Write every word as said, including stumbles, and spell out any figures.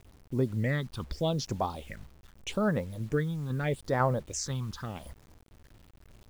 Ligmanta plunged by him, turning and bringing the knife down at the same time.